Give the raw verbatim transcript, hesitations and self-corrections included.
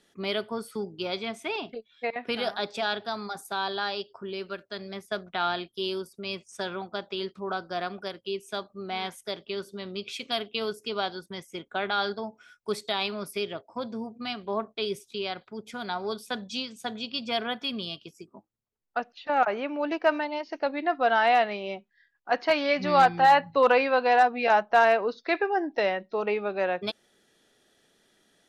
में रखो, सूख गया जैसे। ठीक है। फिर हाँ। अचार का मसाला एक खुले बर्तन में सब डाल के, उसमें सरसों का तेल थोड़ा गरम करके सब हम्म। मैश करके उसमें मिक्स करके, उसके बाद उसमें सिरका डाल दो। कुछ टाइम उसे रखो धूप में, बहुत टेस्टी यार, पूछो ना। वो सब्जी सब्जी की जरूरत ही नहीं है किसी को। अच्छा, ये मूली का मैंने ऐसे कभी ना बनाया नहीं है। अच्छा, ये जो आता है हम्म। तोरई वगैरह भी आता है, उसके भी बनते हैं तोरई वगैरह के?